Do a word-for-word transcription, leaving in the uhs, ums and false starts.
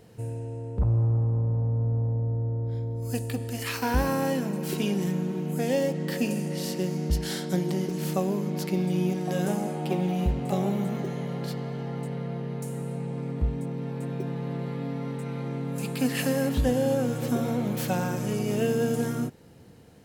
We could be high on feeling red creases under the folds. Give me your love, give me your bones. We could have love on fire.